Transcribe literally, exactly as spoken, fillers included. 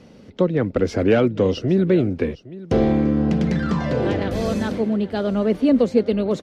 Victoria Empresarial dos mil veinte. Aragón ha comunicado novecientos siete nuevos